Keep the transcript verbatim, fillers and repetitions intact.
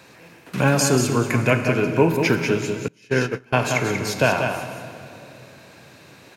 Masses were conducted at both churches but shared a pastor and staff.